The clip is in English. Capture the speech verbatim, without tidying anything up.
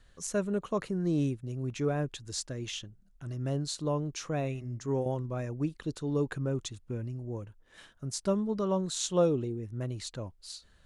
At seven o'clock in the evening we drew out of the station, an immense long train drawn by a weak little locomotive burning wood, and stumbled along slowly with many stops.